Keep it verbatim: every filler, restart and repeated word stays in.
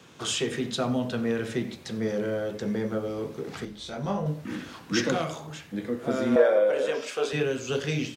Se fizemos também também também fizemos os carros. Uh, por exemplo, fazer os arris